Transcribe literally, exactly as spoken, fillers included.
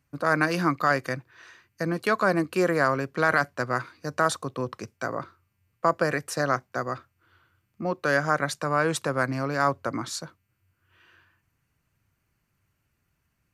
mutta aina ihan kaiken. Ja nyt jokainen kirja oli plärättävä ja taskututkittava, paperit selattava. Muuttoja harrastava ystäväni oli auttamassa.